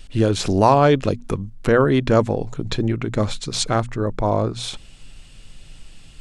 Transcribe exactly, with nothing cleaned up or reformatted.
He has lied like the very devil, continued Augustus after a pause.